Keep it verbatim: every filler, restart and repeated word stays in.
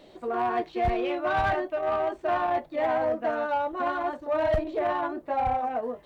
Плаче Іван, то сатя дама свой жантал.